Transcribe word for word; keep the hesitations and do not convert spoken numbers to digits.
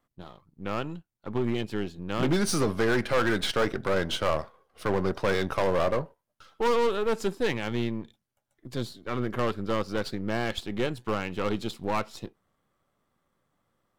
No. None? I believe the answer is none. Maybe this is a very targeted strike at Bryan Shaw for when they play in Colorado. Well, that's the thing. I mean, just I don't think Carlos Gonzalez is actually mashed against Bryan Shaw. He just watched him.